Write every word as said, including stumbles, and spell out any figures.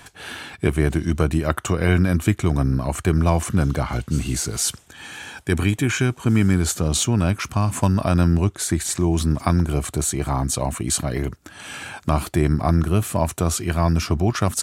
Er werde über die aktuellen Entwicklungen auf dem Laufenden gehalten, hieß es. Der britische Premierminister Sunak sprach von einem rücksichtslosen Angriff des Irans auf Israel. Nach dem Angriff auf das iranische Botschaftshaus